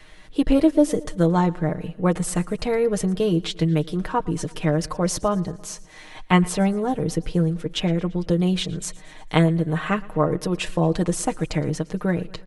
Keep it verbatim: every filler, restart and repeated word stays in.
He paid a visit to the library, where the secretary was engaged in making copies of Kara's correspondence, answering letters appealing for charitable donations, and in the hack words which fall to the secretaries of the great.